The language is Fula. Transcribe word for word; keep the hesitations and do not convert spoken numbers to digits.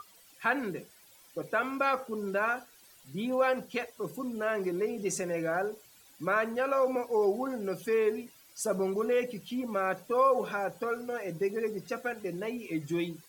hande ko Tambacounda diwan keɗɗo funnange leydi Sénégal ma nyalawma o wul no feewi sabu nguleki kima tow ha tolno e degré ji capanɗe nayi e joyi